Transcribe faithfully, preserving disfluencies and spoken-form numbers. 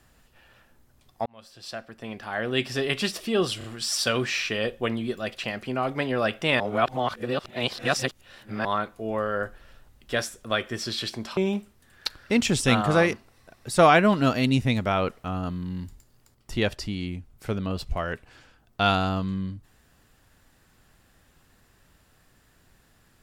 almost a separate thing entirely, because it, it just feels so shit when you get like champion augment. You're like, damn, well, yes, or guess like this is just entirely interesting because um, I so I don't know anything about um, T F T for the most part. Um,